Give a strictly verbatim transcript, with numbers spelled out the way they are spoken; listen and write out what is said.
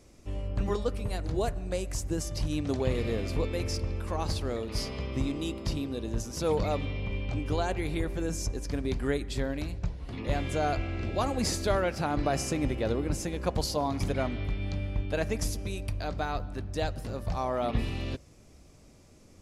And we're looking at what makes this team the way it is, what makes Crossroads the unique team that it is. And so um, I'm glad you're here for this. It's going to be a great journey. And uh, why don't we start our time by singing together? We're going to sing a couple songs that um that I think speak about the depth of our um,